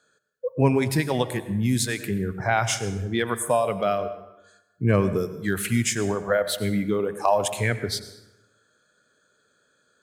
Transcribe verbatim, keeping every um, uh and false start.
When we take a look at music and your passion, have you ever thought about, you know, the your future where perhaps maybe you go to a college campus